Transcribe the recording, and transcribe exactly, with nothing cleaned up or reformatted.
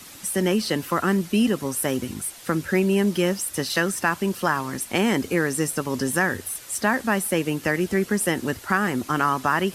Destination for unbeatable savings. From premium gifts to show-stopping flowers and irresistible desserts. Start by saving thirty-three percent with Prime on all body